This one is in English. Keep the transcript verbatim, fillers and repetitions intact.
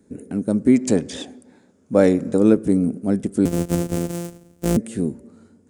and competed by developing multiple. Thank you.